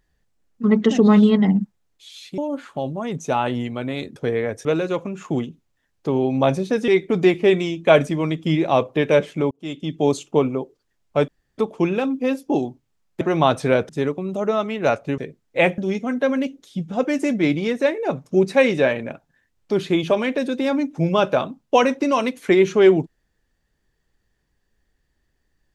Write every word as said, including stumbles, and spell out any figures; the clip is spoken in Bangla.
অনেকটা হ্যাঁ, সময় নিয়ে নেয়। সে তো সময় যাই মানে হয়ে গেছে বেলা যখন শুই, তো মাঝে সাঝে একটু দেখে নিই কার জীবনে কি আপডেট আসলো, কে কি পোস্ট করলো। হয়তো খুললাম ফেসবুক, তারপরে মাঝরাত যেরকম ধরো আমি রাত্রি এক দুই ঘন্টা মানে কিভাবে যে বেরিয়ে যায় না বোঝাই যায় না। তো সেই সময়টা যদি আমি ঘুমাতাম, পরের দিন অনেক ফ্রেশ হয়ে